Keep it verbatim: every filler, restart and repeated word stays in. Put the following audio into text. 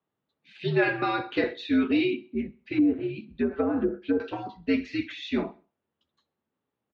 Finalement capturé, il périt devant le peloton d'exécution.